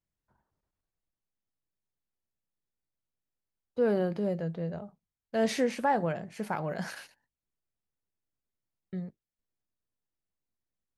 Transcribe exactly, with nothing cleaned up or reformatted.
对的，对的，对的。呃，是是外国人，是法国人。嗯。